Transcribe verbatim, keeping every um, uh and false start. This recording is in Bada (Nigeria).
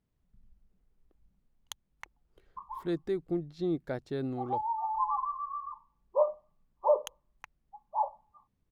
Flete kunci kacɛ nulɔ.